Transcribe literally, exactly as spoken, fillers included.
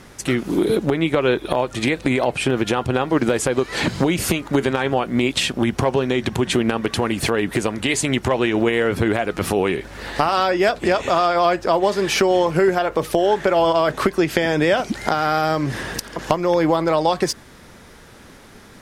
When you got a, oh, did you get the option of a jumper number, or did they say, look, we think with a name like Mitch, we probably need to put you in number twenty-three, because I'm guessing you're probably aware of who had it before you? Uh, yep, yep. Uh, I, I wasn't sure who had it before, but I, I quickly found out. Um, I'm normally one that I like a